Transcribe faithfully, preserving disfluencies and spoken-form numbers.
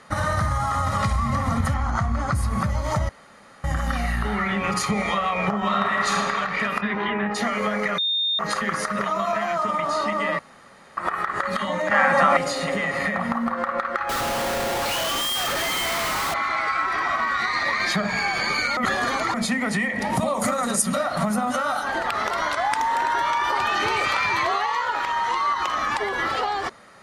우리는 좋아 모아내 정말 가득이는 절망감 실수로 날 더 미치게 넌 날 더 미치게 해. 자, 지금까지 포크라졌습니다. 감사합니다.